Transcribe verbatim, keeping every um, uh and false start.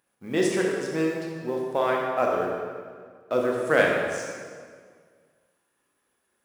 Mister Esmond will find other, other friends.